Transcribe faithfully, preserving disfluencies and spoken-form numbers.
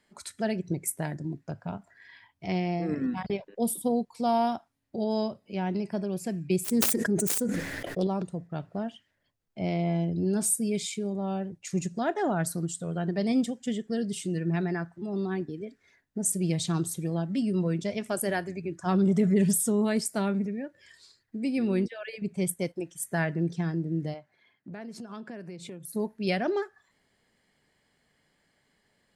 Kutuplara gitmek isterdim mutlaka. Eee, Hımm. yani o soğukla, o yani ne kadar olsa besin sıkıntısı olan topraklar. Eee, nasıl yaşıyorlar? Çocuklar da var sonuçta orada. Hani ben en çok çocukları düşünürüm. Hemen aklıma onlar gelir. Nasıl bir yaşam sürüyorlar? Bir gün boyunca en fazla herhâlde bir gün tahammül edebilirim. Soğuğa hiç tahammülüm yok. Bir gün Hımm. boyunca orayı bir test etmek isterdim kendimde. Ben de şimdi Ankara'da yaşıyorum. Soğuk bir yer ama